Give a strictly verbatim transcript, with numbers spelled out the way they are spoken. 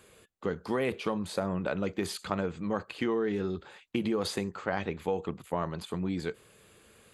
great, great drum sound, and like this kind of mercurial, idiosyncratic vocal performance from Weezer.